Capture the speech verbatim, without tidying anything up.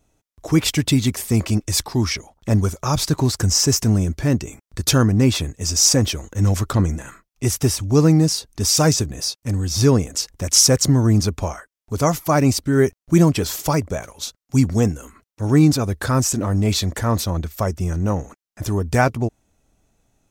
Quick strategic thinking is crucial, and with obstacles consistently impending, determination is essential in overcoming them. It's this willingness, decisiveness, and resilience that sets Marines apart. With our fighting spirit, we don't just fight battles, we win them. Marines are the constant our nation counts on to fight the unknown, and through adaptable